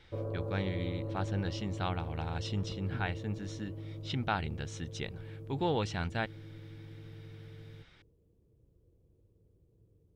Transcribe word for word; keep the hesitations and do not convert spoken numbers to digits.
有关于发生了性骚扰啦、性侵害，甚至是性霸凌的事件。不过，我想在